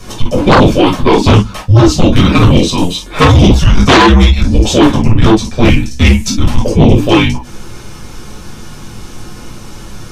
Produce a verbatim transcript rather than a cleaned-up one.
I've got a fight about them. Let's not get ahead of ourselves. Have a look through the diary. It looks like I'm going to be able to play eight of the qualifying